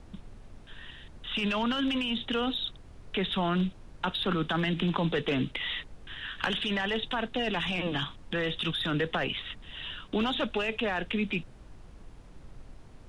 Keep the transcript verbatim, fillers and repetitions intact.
sino unos ministros que son absolutamente incompetentes. Al final es parte de la agenda de destrucción de país. Uno se puede quedar criticando